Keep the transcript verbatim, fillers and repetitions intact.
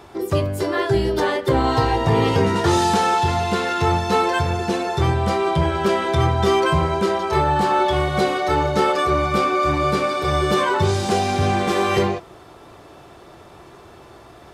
Skip to my Lou, my darling.